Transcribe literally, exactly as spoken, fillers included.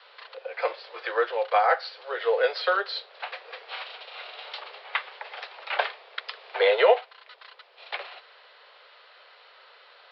It comes with the original box, original inserts, manual,